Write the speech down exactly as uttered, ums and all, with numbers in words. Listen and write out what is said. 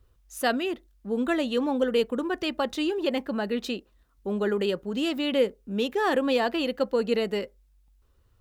சமீர், உங்களையும் உங்களுடைய குடும்பத்தைப் பற்றியும் எனக்கு மகிழ்ச்சி. உங்களுடைய புதிய வீடு மிக அருமையாக இருக்கப் போகிறது.